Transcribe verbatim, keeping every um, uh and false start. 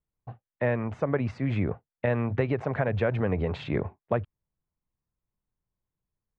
and somebody sues you and they get some kind of judgment against you, like